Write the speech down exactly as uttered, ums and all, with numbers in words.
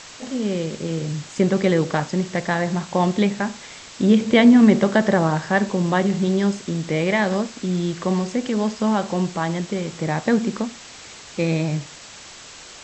que eh, siento que la educación está cada vez más compleja y este año me toca trabajar con varios niños integrados y como sé que vos sos acompañante terapéutico, eh,